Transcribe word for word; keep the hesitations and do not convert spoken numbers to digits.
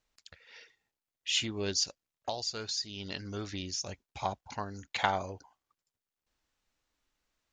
She was also seen in movies like Popcorn Cow.